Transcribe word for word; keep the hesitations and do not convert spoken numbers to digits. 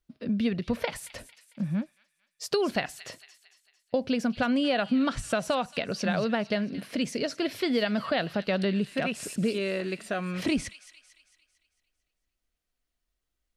bjudit på fest. Mm. Stor fest. Och liksom planerat massa saker och sådär. Och verkligen frisk. Jag skulle fira mig själv för att jag hade lyckats. Frisk, bli liksom... Frisk.